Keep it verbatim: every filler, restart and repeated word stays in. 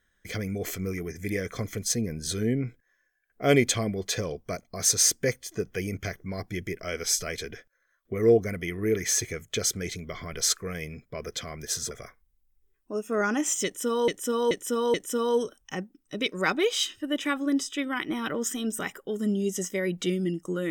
becoming more familiar with video conferencing and Zoom. Only time will tell, but I suspect that the impact might be a bit overstated. We're all going to be really sick of just meeting behind a screen by the time this is over. Well, if we're honest, it's all, it's all, it's all, it's all a, a bit rubbish for the travel industry right now. It all seems like all the news is very doom and gloom.